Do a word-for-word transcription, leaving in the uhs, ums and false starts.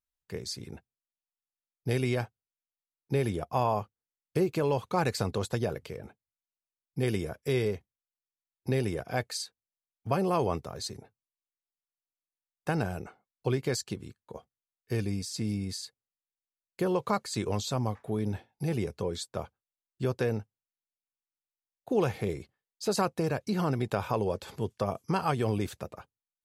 osakkeisiin. Neljä. Neljä A. Ei kello kahdeksantoista jälkeen. Neljä E. Neljä X. Vain lauantaisin. Tänään oli keskiviikko, eli siis kello kaksi on sama kuin neljätoista, joten kuule hei, sä saat tehdä ihan mitä haluat, mutta mä aion liftata.